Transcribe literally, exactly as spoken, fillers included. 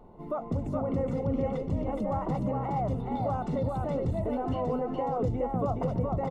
Fuck with you and everything, that's why I can ask. Before I play the same, and I'm all on the down, yeah, fuck what they think.